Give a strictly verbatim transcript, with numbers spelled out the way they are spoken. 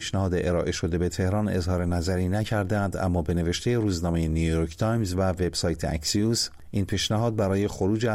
پیشنهاد ارائه شده به تهران اظهار نظری نکردند، اما به نوشته روزنامه نیویورک تایمز و وبسایت اکسیوس این پیشنهاد برای خروج